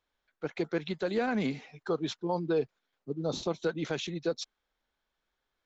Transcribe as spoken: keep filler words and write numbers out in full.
perché per gli italiani corrisponde ad una sorta di facilitazione